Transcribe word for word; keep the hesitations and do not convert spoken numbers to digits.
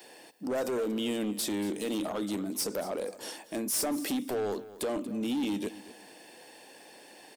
rather immune to any arguments about it. And some people don't need